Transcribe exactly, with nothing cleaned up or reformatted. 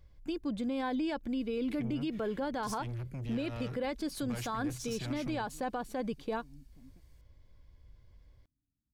रातीं पुज्जने आह्‌ली अपनी रेलगड्डी गी बलगा दा हा, में फिकरै च सुनसान स्टेशनै दे आस्सै पास्सै दिक्खेआ।